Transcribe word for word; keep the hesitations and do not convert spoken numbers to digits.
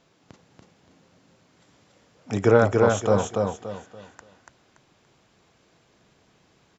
игра игра стал